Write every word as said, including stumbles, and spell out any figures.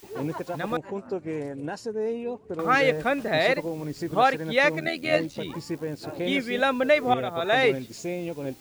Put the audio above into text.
En este trabajo conjunto que nace de ellos, pero हाँ ये खंड है और किया कि नहीं गेल छी कि विलंब नहीं भ रहल अछि